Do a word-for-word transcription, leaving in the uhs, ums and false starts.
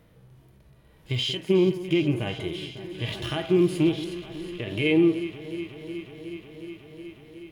Wir schützen uns gegenseitig, wir streiten uns nicht, wir gehen